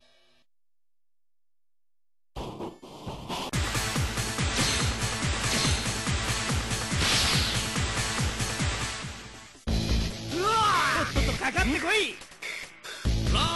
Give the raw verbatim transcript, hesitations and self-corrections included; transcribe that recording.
かかってこい。